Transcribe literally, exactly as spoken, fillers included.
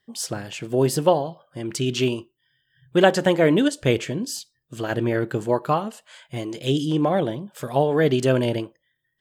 slash voice of all M T G. We'd like to thank our newest patrons, Vladimir Gavorkov and A E Marling, for already donating.